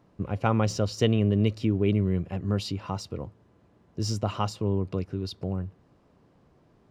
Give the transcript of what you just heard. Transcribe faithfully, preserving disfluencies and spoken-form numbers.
I found myself sitting in the N I C U waiting room at Mercy Hospital. This is the hospital where Blakely was born.